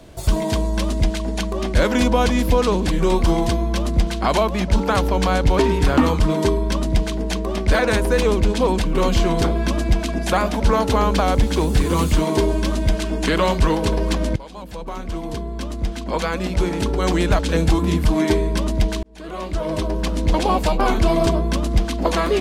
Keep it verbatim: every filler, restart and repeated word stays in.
Everybody follow, you don't go. I will be put down for my body, I don't blow. Tell them say you do more, you don't show. Sanku block one babito, they don't show. They don't bro. Come on for bando. Organic way, when we lap then go give way. They don't bro. Come on for bando. Organic